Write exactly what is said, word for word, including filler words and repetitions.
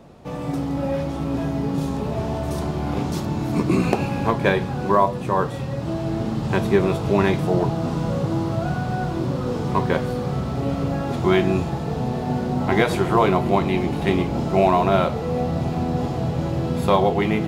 Okay, we're off the charts. That's giving us zero point eight four. Okay. Let's go ahead and, I guess there's really no point in even continuing going on up. So what we need